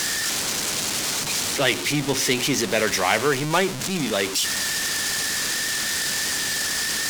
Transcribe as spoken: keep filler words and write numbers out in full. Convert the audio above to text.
like people think he's a better driver. He might be like